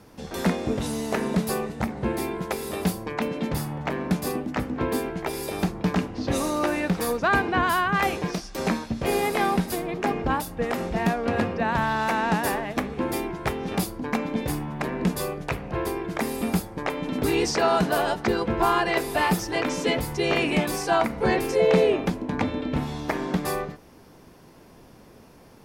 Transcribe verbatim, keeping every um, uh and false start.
Sure, your clothes are nice, in your finger popping paradise. We sure love to party back Slick City and so pretty.